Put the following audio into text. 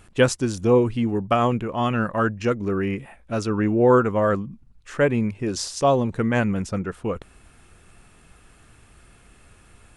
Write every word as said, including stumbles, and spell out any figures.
just as though he were bound to honor our jugglery as a reward of our treading his solemn commandments underfoot.